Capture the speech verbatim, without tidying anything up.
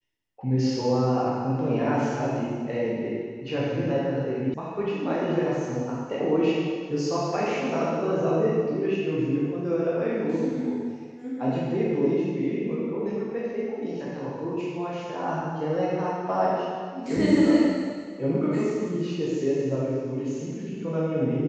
começou a acompanhar, sabe, eh eh, já viu na época da T V, marcou demais a geração. Até hoje, eu sou apaixonado pelas aberturas que eu via quando eu era mais novo, pô. A de Uhum. Beyblade mesmo, eu eu lembro perfeitamente, aquela "Vou te mostrar que ela é capaz". Eu nunca eu nunca consegui esquecer essas aberturas, sempre ficam na minha mente.